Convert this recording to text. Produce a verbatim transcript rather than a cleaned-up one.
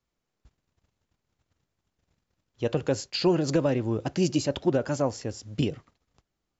Я только с Джой разговариваю, а ты здесь откуда оказался, Сбер?